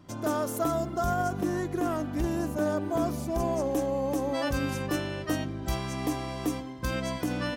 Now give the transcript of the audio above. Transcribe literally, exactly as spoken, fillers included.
Da saudade e grandes emoções.